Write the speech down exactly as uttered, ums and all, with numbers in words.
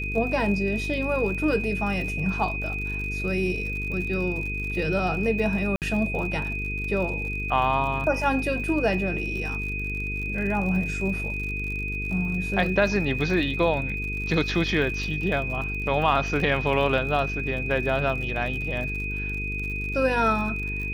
我感觉是因为我住的地方也挺好的，所以我就觉得那边很有生活感，就啊，好像就住在这里一样，让我很舒服。嗯，所以哎，但是你不是一共就出去了七天吗？罗马四天，佛罗伦萨四天，再加上米兰一天。对啊，